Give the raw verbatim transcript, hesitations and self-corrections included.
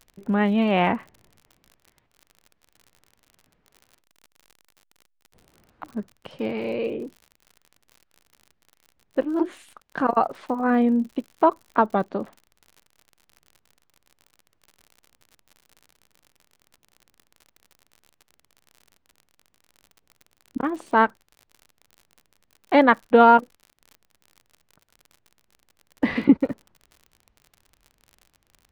Hikmahnya ya. Oke. Terus kalau selain TikTok apa tuh? Masak. Enak dong.